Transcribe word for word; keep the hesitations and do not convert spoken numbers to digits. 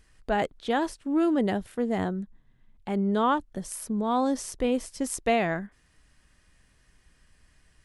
but just room enough for them, and not the smallest space to spare.